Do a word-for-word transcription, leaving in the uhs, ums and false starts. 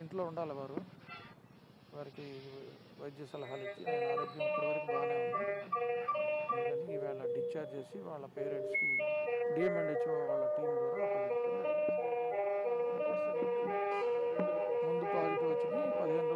ఇంట్లో ఉండాలి వారు వారికి వైద్య సలహాలు ఇచ్చి నేను ఆరోగ్యం ఇప్పటివరకు బాగానే ఉంది ఈవేళ డిశ్చార్జ్ చేసి వాళ్ళ పేరెంట్స్కి డిఎంఎన్హెచ్ఓ వాళ్ళ టీం ద్వారా అప్పచెప్తున్నారు. ముందు పాజిటివ్ వచ్చింది పదిహేను